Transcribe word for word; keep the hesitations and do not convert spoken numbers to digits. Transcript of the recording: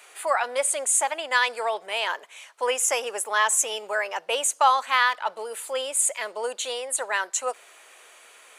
For a missing seventy-nine-year-old man. Police say he was last seen wearing a baseball hat, a blue fleece, and blue jeans around two o'clock.